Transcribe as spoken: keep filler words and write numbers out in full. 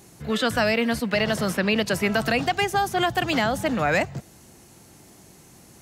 cuyos saberes no superen los once mil ochocientos treinta pesos son los terminados en nueve.